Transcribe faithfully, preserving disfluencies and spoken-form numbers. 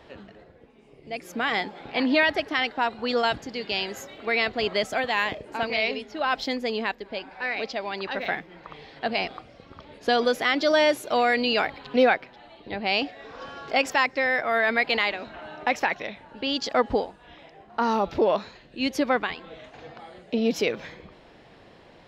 next month. And here at Tectonic Pop, we love to do games. We're going to play this or that. So okay. I'm going to give you two options, and you have to pick right. whichever one you prefer. Okay. okay. So Los Angeles or New York? New York. Okay. X Factor or American Idol? X Factor. Beach or pool? Oh, pool. YouTube or Vine? YouTube.